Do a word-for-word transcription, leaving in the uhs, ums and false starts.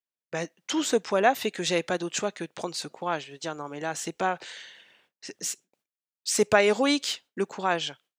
Bah, tout ce poids-là fait que j'avais pas d'autre choix que de prendre ce courage, de dire: «Non mais là, c'est pas c'est c'est c'est pas héroïque le courage».